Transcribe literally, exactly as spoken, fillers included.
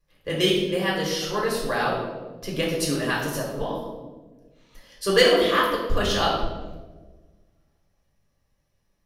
that they, they have the shortest route to get to two and a half to set the ball. So they don't have to push up